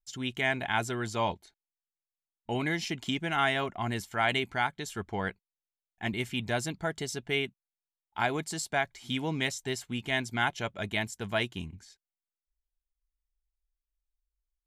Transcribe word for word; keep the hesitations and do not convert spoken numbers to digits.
weekend as a result. Owners should keep an eye out on his Friday practice report, and if he doesn't participate, I would suspect he will miss this weekend's matchup against the Vikings.